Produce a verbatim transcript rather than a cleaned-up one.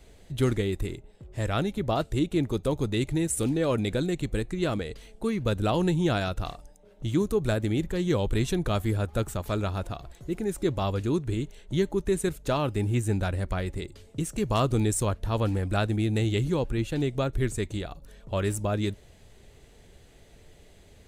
जुड़ गए थे। हैरानी की बात थी कि इन कुत्तों को देखने, सुनने और निगलने की प्रक्रिया में कोई बदलाव नहीं आया था। यूं तो व्लादिमीर का ये ऑपरेशन काफी हद तक सफल रहा था, लेकिन इसके बावजूद भी ये कुत्ते सिर्फ चार दिन ही जिंदा रह पाए थे। इसके बाद उन्नीस सौ अट्ठावन में व्लादिमीर ने यही ऑपरेशन एक बार फिर से किया और इस बार ये